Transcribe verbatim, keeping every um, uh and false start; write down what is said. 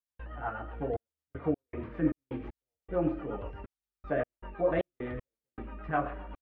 uh, for recording film scores. So what they do is tell